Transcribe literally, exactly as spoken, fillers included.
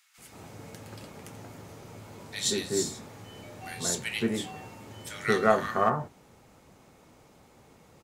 This is my spirit to rub her